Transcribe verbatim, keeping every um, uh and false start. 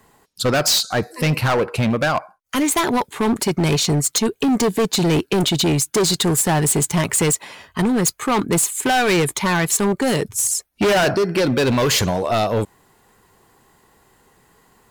So that's, I think, how it came about. And is that what prompted nations to individually introduce digital services taxes and almost prompt this flurry of tariffs on goods? Yeah, it did get a bit emotional uh, over